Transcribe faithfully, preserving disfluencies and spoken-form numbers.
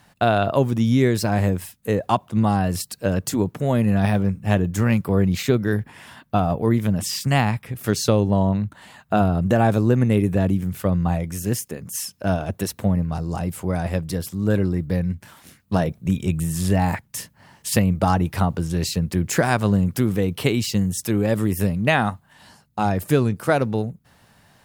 Uh, over the years, I have uh, optimized uh, to a point, and I haven't had a drink or any sugar uh, or even a snack for so long um, that I've eliminated that even from my existence uh, at this point in my life, where I have just literally been like the exact same body composition through traveling, through vacations, through everything. Now, I feel incredible.